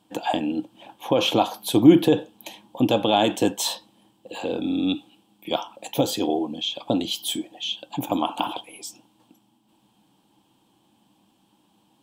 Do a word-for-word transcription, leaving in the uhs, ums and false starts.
einen Vorschlag zur Güte unterbreitet, ähm, ja, etwas ironisch, aber nicht zynisch. Einfach mal nachlesen.